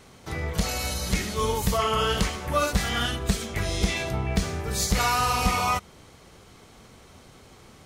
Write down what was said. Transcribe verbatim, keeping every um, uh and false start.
We will find what's meant to be the star.